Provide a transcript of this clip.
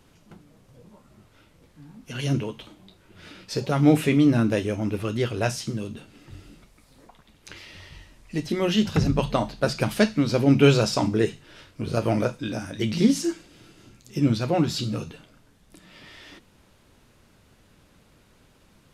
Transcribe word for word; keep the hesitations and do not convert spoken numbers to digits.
Et rien d'autre. C'est un mot féminin d'ailleurs, on devrait dire la synode. L'étymologie est très importante, parce qu'en fait, nous avons deux assemblées. Nous avons l'Église et nous avons le synode.